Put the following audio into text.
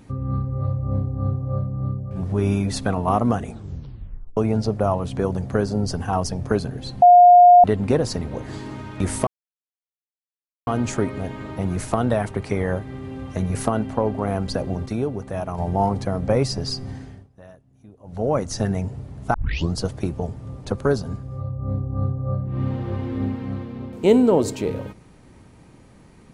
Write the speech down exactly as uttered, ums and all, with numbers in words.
We spent a lot of money, billions of dollars building prisons and housing prisoners. It didn't get us anywhere. You fund treatment and you fund aftercare and you fund programs that will deal with that on a long-term basis, that you avoid sending thousands of people to prison. In those jails,